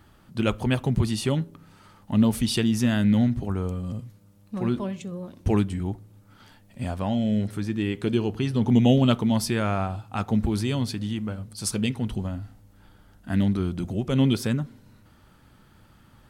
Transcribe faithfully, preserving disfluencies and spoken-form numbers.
de la première composition, on a officialisé un nom pour le, pour, oui, le, pour, le, duo, ouais. pour le duo. Et avant, on faisait des, que des reprises. Donc, au moment où on a commencé à, à composer, on s'est dit ben, ça serait bien qu'on trouve un, un nom de, de groupe, un nom de scène.